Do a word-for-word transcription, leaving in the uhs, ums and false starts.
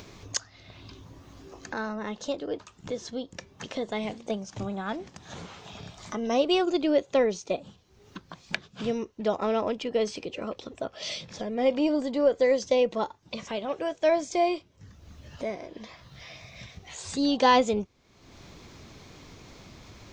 Um, I can't do it this week because I have things going on. I might be able to do it Thursday. You don't, I don't want you guys to get your hopes up, though. So I might be able to do it Thursday, but if I don't do it Thursday, then see you guys in